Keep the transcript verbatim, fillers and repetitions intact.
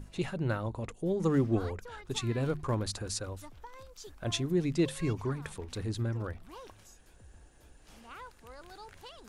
She had now got all the reward that she had ever promised herself, and she really did feel grateful to his memory. Now for a little pink.